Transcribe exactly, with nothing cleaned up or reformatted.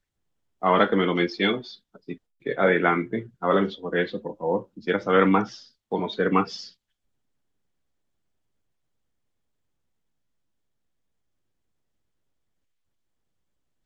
ahora que me lo mencionas. Así que adelante, háblame sobre eso, por favor. Quisiera saber más, conocer más.